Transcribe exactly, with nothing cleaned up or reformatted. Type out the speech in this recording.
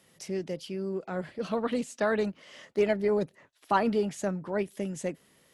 to that you are already starting the interview with finding some great things that